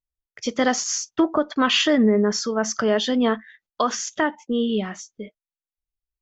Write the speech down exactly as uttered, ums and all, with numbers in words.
gdzie teraz stukot maszyny nasuwa skojarzenia ostatniej jazdy.